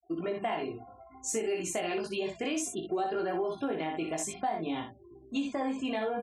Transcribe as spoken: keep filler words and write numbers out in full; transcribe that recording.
documental. Se realizará los días tres y cuatro de agosto en Atecas, España, y está destinado a